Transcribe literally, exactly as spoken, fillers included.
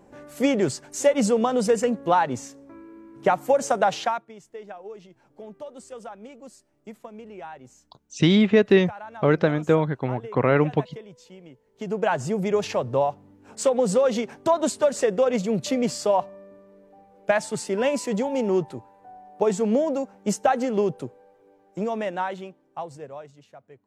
Filhos, seres humanos exemplares. Que a força da Chape esteja hoje con todos seus amigos y familiares. Sí, fíjate, ahora también tengo que como correr un poquito. Time que do Brasil virou xodó. Somos hoje todos torcedores de um time só. Peço silêncio de um minuto, pois o mundo está de luto, em homenagem aos heróis de Chapecó.